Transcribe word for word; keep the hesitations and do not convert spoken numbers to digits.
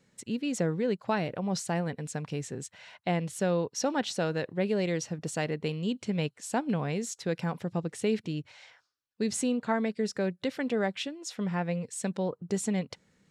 E Vs are really quiet, almost silent in some cases. And so, so much so that regulators have decided they need to make some noise to account for public safety. We've seen car makers go different directions, from having simple dissonant